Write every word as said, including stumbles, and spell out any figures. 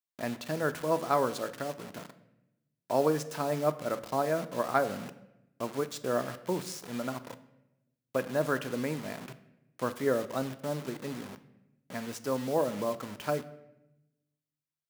and ten or twelve hours our traveling time, always tying up at a playa or island, of which there are hosts in the Napo, but never to the mainland, for fear of unfriendly Indians and the still more unwelcome tiger.